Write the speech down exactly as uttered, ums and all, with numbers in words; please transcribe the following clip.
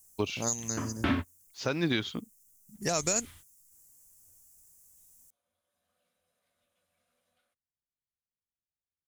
Olur. Anlayın. Sen ne diyorsun? Ya ben